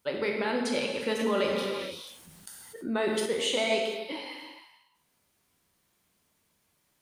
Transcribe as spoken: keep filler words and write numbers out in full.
like romantic. It feels more like moats that shake.